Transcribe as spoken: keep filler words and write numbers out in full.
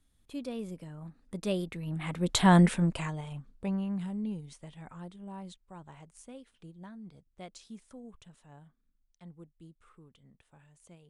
Two days ago, the Daydream had returned from Calais, bringing her news that her idolized brother had safely landed, that he thought of her and would be prudent for her sake.